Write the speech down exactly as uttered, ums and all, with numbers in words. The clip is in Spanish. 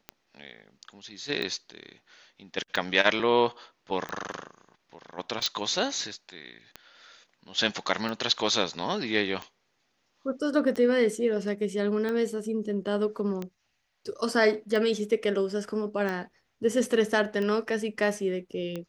eh, ¿cómo se dice? Este, intercambiarlo por, por otras cosas, este, no sé, enfocarme en otras cosas, ¿no? Diría yo. Justo es lo que te iba a decir, o sea, que si alguna vez has intentado como, tú- o sea, ya me dijiste que lo usas como para desestresarte, ¿no? Casi, casi, de que